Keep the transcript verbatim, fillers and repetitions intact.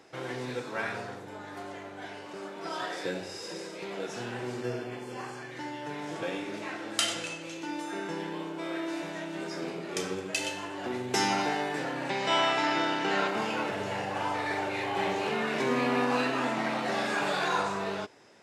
To the ground. Success doesn't live. Fame isn't good.